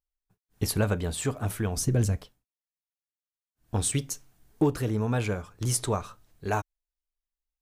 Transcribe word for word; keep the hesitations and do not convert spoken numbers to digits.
Et cela va bien sûr influencer Balzac. Ensuite, autre élément majeur, l'histoire, l'art.